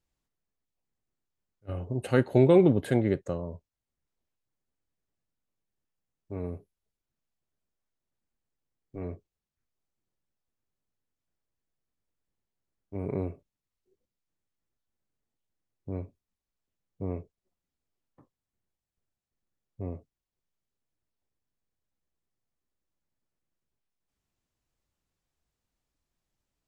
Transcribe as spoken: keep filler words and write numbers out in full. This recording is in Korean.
야, 그럼 자기 건강도 못 챙기겠다. 응, 응, 응, 응, 응, 응, 응.